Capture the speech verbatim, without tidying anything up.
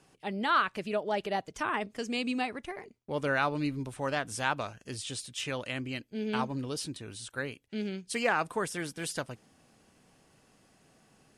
a knock if you don't like it at the time, because maybe you might return. Well, their album even before that, Zaba, is just a chill ambient mm-hmm. album to listen to. It's just great. Mm-hmm. So yeah, of course, there's there's stuff like